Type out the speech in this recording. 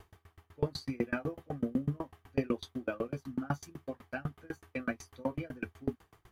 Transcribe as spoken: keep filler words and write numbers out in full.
considerado como uno de los jugadores más importantes en la historia del fútbol.